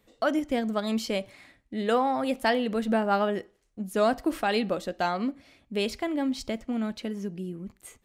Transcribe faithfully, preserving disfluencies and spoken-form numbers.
עוד יותר דברים שלא יצא לי ללבוש בעבר, אבל זו התקופה ללבוש אותם. ויש כאן גם שתי תמונות של זוגיות.